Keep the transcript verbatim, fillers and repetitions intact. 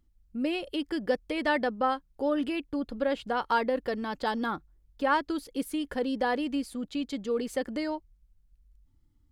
में इक गत्ते दा डब्बा कोलगेट टूथब्रश दा आर्डर करना चाह्न्नां, क्या तुस इस्सी खरीदारी दी सूची च जोड़ी सकदे ओ ?